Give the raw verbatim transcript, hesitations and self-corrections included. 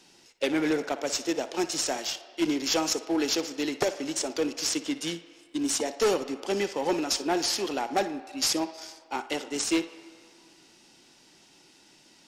et même leur capacité d'apprentissage. Une urgence pour le chef de l'État, Félix Antoine Tshisekedi, initiateur du premier forum national sur la malnutrition en R D C.